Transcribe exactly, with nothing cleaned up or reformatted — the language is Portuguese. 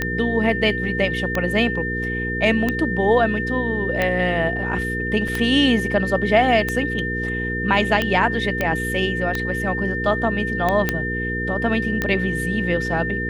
do Red Dead Redemption, por exemplo, é muito boa, é muito... É, tem física nos objetos, enfim. Mas a I A do G T A seis, eu acho que vai ser uma coisa totalmente nova, totalmente imprevisível, sabe?